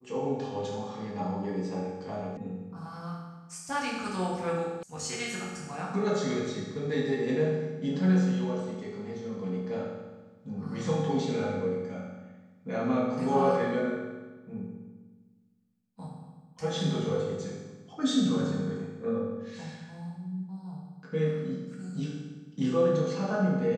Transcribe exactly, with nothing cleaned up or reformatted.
쪼금 더 정확하게 나오게 되지 않을까라고. 아 스타링크도 결국 뭐 시리즈 같은 거요? 그렇지, 그렇지. 근데 이제 얘는 인터넷을 이용할 수 있게끔 해 주는 거니까 음 위성 아 통신을 하는 거니까. 네 아마 그거가 내가 되면은 음 어 훨씬 더 좋아지겠지. 훨씬 좋아지는 아 거지. 어. 어. 그 이 그 이 이거는 좀 사담인데